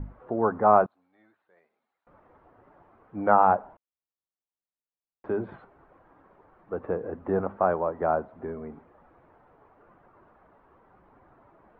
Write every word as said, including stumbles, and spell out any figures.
for God's new thing, not but to identify what God's doing.